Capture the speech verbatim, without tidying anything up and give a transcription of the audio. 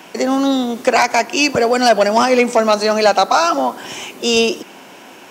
Tiene un crack aquí, pero bueno, le ponemos ahí la información y la tapamos. Y